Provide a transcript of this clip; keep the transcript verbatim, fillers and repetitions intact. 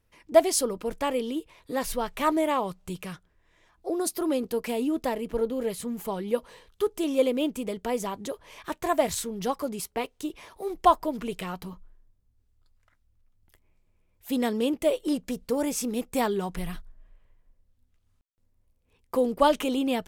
Deve solo portare lì la sua camera ottica, uno strumento che aiuta a riprodurre su un foglio tutti gli elementi del paesaggio attraverso un gioco di specchi un po' complicato. Finalmente il pittore si mette all'opera. Con qualche linea